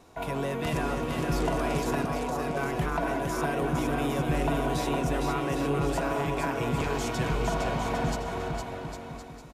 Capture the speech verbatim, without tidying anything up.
Can live it up in two ways and uncommon. The subtle beauty of vending machines and ramen noodles I ain't gotten used to.